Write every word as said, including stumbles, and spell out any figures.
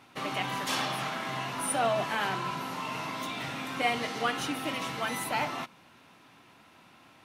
like exercise. So um, then once you finish one set,